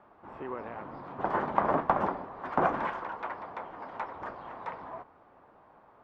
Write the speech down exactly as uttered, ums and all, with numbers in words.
See what happens.